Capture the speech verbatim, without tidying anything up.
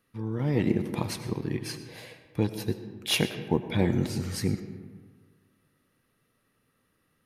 Variety of possibilities, but the checkerboard pattern doesn't seem